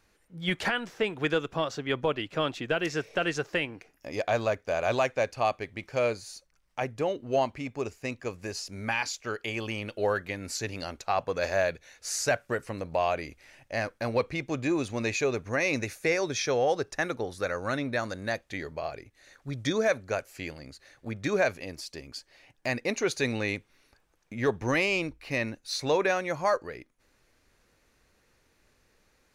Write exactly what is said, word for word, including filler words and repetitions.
you can think with other parts of your body, can't you? That is a that is a thing. Yeah, I like that. I like that topic because I don't want people to think of this master alien organ sitting on top of the head, separate from the body. And and what people do is when they show the brain, they fail to show all the tentacles that are running down the neck to your body. We do have gut feelings. We do have instincts. And interestingly, your brain can slow down your heart rate.